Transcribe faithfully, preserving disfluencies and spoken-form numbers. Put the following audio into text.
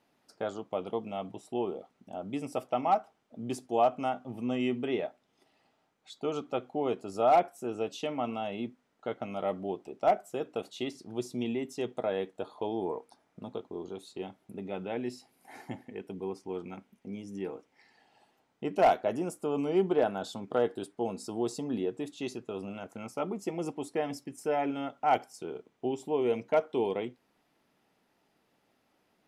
Скажу подробно об условиях. Бизнес-автомат бесплатно в ноябре. Что же такое это за акция, зачем она и как она работает? Акция это в честь восьмилетия проекта Whole World. Но, как вы уже все догадались, это было сложно не сделать. Итак, одиннадцатого ноября нашему проекту исполнится восемь лет, и в честь этого знаменательного события мы запускаем специальную акцию, по условиям которой